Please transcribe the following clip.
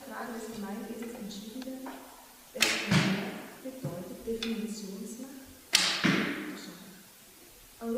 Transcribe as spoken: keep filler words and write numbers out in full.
Frage des Gemeinwesens entschieden werden. Bedeutet Definitionsmacht.